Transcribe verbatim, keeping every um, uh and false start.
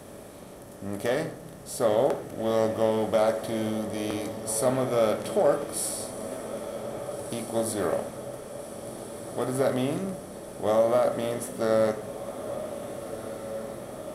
Okay, so we'll go back to the sum of the torques equals zero. What does that mean? Well, that means the